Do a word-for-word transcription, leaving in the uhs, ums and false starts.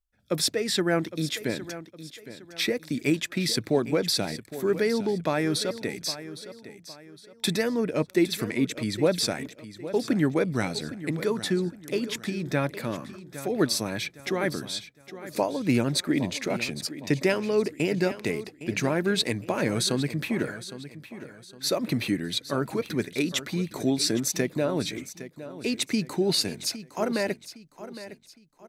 of space around each vent. Check the H P support website for available BIOS updates. To download updates from H P's website, open your web browser and go to hp.com forward slash drivers. Follow the on-screen instructions to download and update the drivers and BIOS on the computer. Some computers are equipped with H P CoolSense technology. H P CoolSense automatic